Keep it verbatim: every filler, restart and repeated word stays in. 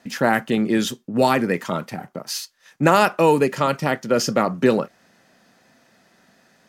tracking is, why do they contact us? Not, oh, they contacted us about billing.